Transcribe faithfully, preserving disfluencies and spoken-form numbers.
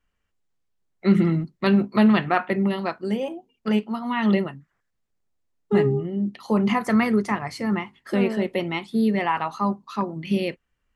อือหือมันมันเหมือนแบบเป็นเมืองแบบเล็กเล็กมากๆเลยเหมือนเหมือนคนแทบจะไม่รู้จักอะเชื่อไหมเคเออยเคยเป็นไหมที่เวลาเราเข้าเข้ากรุงเทพ